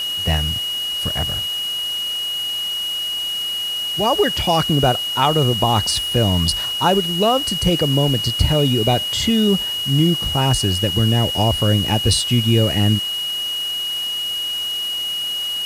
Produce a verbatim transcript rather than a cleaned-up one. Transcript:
them forever. While we're talking about out-of-the-box films, I would love to take a moment to tell you about two new classes that we're now offering at the studio and